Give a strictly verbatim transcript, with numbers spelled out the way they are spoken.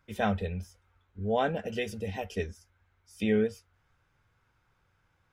three fountains, one adjacent to Hetches, Sears.